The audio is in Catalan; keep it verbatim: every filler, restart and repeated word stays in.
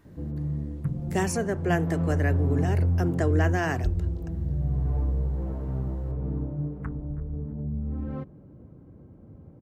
Casa de planta quadrangular amb teulada àrab.